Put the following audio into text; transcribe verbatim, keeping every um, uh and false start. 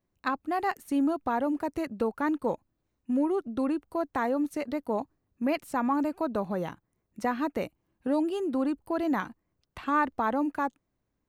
ᱟᱯᱱᱟᱨᱟᱜ ᱥᱤᱢᱟᱹ ᱯᱟᱨᱚᱢ ᱠᱟᱛᱮᱫ ᱫᱳᱠᱟᱱ ᱠᱚ ᱢᱩᱲᱩᱫ ᱫᱩᱨᱤᱵ ᱠᱚ ᱛᱟᱭᱚᱢ ᱥᱮᱪ ᱨᱮᱠᱚ ᱢᱮᱫ ᱥᱟᱢᱟᱝ ᱨᱮᱠᱚ ᱫᱚᱦᱚᱭᱟ, ᱡᱟᱦᱟᱸᱛᱮ ᱨᱚᱝᱜᱤᱱ ᱫᱩᱨᱤᱵ ᱠᱚ ᱨᱮᱱᱟᱜ ᱛᱷᱟᱨ ᱯᱟᱨᱚᱢ ᱠᱟᱛ